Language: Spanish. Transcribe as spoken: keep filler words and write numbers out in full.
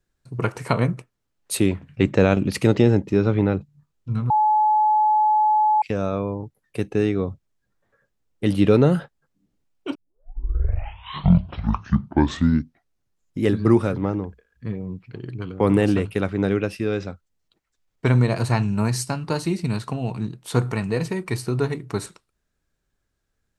prácticamente. Sí, literal. Es que no tiene sentido esa final. No, no. Quedado, ¿qué te digo? El Girona Equipo así. y el Brujas, mano. Increíble, la verdad. Ponele que la final hubiera sido esa. Pero mira, o sea, no es tanto así, sino es como l- sorprenderse de que estos dos, e- pues